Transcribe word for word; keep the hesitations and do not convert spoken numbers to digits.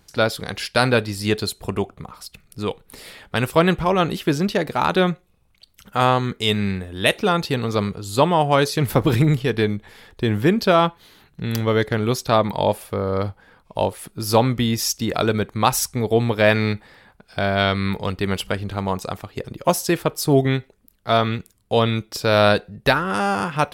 Dienstleistung, ein standardisiertes Produkt machst. So, meine Freundin Paula und ich, wir sind ja gerade ähm, in Lettland, hier in unserem Sommerhäuschen, verbringen hier den, den Winter, mh, weil wir keine Lust haben auf, äh, auf Zombies, die alle mit Masken rumrennen, ähm, und dementsprechend haben wir uns einfach hier an die Ostsee verzogen. Ähm, und äh, da hat